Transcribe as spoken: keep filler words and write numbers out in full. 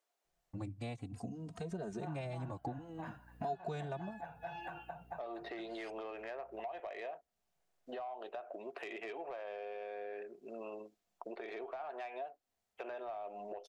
Mình nghe thì cũng thấy rất là dễ nghe nhưng mà cũng mau quên lắm á. Ừ thì nhiều người người ta cũng nói vậy á, do người ta cũng thị hiểu về cũng thị hiểu khá là nhanh á, cho nên là một